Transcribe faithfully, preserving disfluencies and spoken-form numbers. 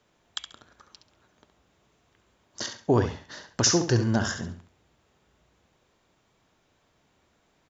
ой пошел ты нахрен